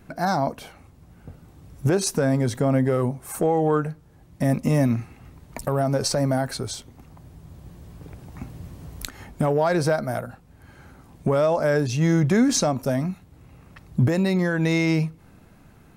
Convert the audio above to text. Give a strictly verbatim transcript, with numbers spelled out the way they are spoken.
out, this thing is going to go forward and in around that same axis. Now, why does that matter? Well, as you do something, bending your knee